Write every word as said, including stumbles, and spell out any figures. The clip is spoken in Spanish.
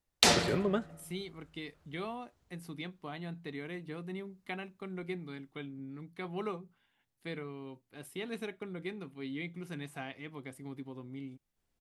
Curiosidad nomás. Sí, porque yo en su tiempo, años anteriores, yo tenía un canal con Loquendo, el cual nunca voló, pero hacía el ser con Loquendo, pues yo incluso en esa época, así como tipo dos mil